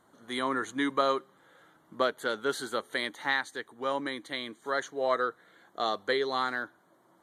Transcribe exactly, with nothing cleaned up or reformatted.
the owner's new boat. But uh, this is a fantastic, well-maintained freshwater uh, Bayliner